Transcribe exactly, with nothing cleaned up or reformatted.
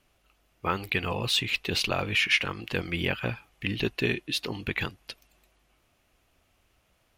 Wann genau sich der slawische Stamm der Mährer bildete, ist unbekannt.